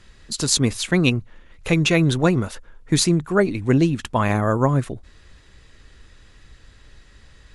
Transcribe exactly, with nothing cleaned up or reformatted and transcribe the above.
To Smith's ringing came James Weymouth, who seemed greatly relieved by our arrival.